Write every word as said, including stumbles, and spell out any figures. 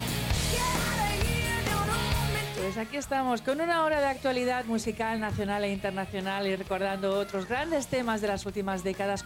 Pues aquí estamos con una hora de actualidad musical nacional e internacional y recordando otros grandes temas de las últimas décadas